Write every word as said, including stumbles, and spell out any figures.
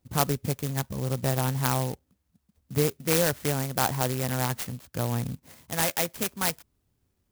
probably picking up a little bit on how they they are feeling about how the interaction's going. And I, I take my